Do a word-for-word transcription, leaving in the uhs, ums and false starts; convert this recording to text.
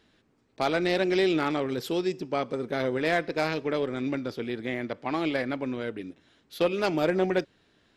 பல நேரங்களில் நான் அவர்களை சோதித்து பார்ப்பதற்காக விளையாட்டுக்காக கூட ஒரு நண்பன்கிட்ட சொல்லியிருக்கேன், என்கிட்ட பணம் இல்லை என்ன பண்ணுவேன் அப்படின்னு சொன்ன மறுநிமிட